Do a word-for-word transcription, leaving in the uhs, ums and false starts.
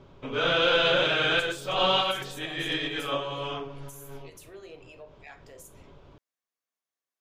It's really an evil practice.